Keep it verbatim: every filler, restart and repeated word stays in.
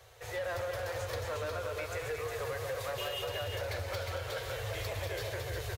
नीचे जरूर कमेंट करना।